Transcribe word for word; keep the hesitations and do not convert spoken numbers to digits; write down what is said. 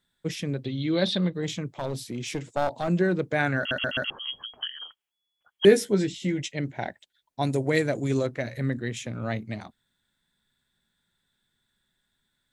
notion that the U S immigration policy should fall under the banner. This was a huge impact on the way that we look at immigration right now.